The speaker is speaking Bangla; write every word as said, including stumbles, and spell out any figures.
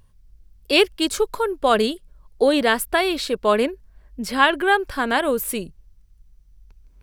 এর কিছুক্ষণ পরেই, ওই রাস্তায় এসে পড়েন, ঝাড়গ্রাম থানার ওসি